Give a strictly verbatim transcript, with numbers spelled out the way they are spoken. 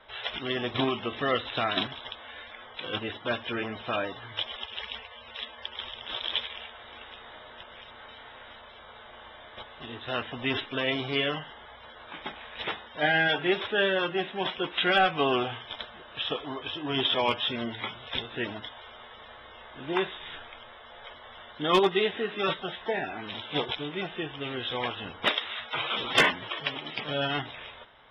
really good the first time, uh, this battery inside. It has a display here. Uh, this uh, this was the travel recharging thing. This no, this is just a stand. So, so this is the recharging. Uh,